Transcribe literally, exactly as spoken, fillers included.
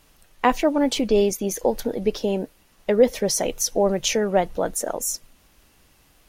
After one or two days these ultimately became erythrocytes or mature red blood cells.